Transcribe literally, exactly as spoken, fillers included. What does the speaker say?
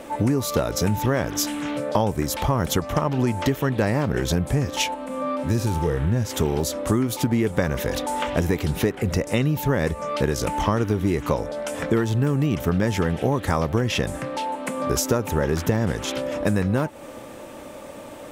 wheel studs, and threads. All these parts are probably different diameters and pitch. This is where Nestools proves to be a benefit, as they can fit into any thread that is a part of the vehicle. There is no need for measuring or calibration. The stud thread is damaged, and the nut